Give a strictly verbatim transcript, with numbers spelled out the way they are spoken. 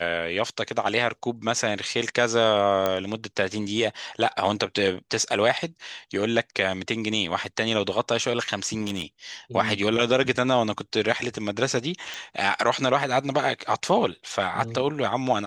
يافطه كده عليها ركوب مثلا رخيل كذا لمده ثلاثين دقيقه. لا، هو انت بت- بتسال واحد يقول لك ميتين جنيه، واحد تاني لو ضغطت عليه شويه يقول لك خمسين جنيه. واحد مم. يقول لك لدرجه انا وانا كنت رحله المدرسه دي، آه، رحنا لواحد قعدنا بقى اطفال، فقعدت مم. اقول له يا عمو انا